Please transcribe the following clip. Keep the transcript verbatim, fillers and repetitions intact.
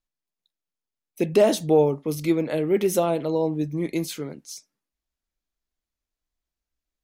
The dashboard was given a redesign along with new instruments.